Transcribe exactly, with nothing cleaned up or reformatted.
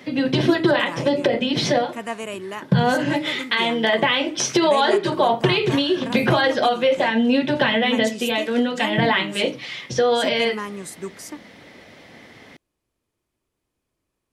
Beautiful to act with Pradeep sir, uh, and uh, thanks to all to cooperate me, because obviously I'm new to Kannada industry, I don't know Kannada language, so uh,